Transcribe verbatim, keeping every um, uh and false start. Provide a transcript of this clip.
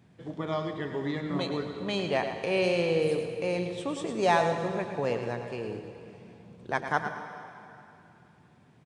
recuperado y que el gobierno Mi, ha vuelto. Mira, eh, el subsidiado, tú recuerdas que la capa